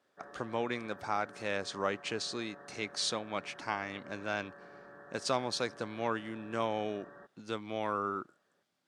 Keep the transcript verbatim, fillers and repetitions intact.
promoting the podcast righteously takes so much time, and then it's almost like the more you know, the more